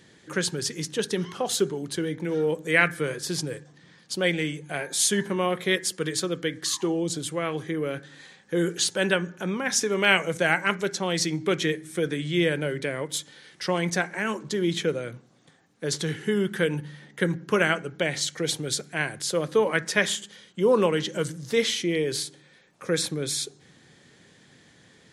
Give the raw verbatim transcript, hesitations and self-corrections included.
Christmas, it's just impossible to ignore the adverts, isn't it? It's mainly uh, supermarkets, but it's other big stores as well who are who spend a, a massive amount of their advertising budget for the year, no doubt, trying to outdo each other as to who can can put out the best Christmas ad. So I thought I'd test your knowledge of this year's Christmas.